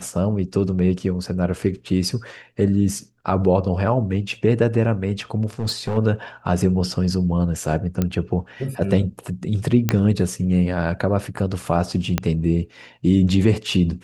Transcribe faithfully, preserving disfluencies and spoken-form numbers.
ação e tudo meio que um cenário fictício, eles abordam realmente, verdadeiramente como funciona as emoções humanas, sabe? Então, tipo, é até Uhum. int- intrigante, assim, hein? Acaba ficando fácil de entender e divertido.